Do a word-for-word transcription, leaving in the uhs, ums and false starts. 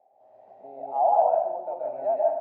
Y ahora se tuvo otra realidad.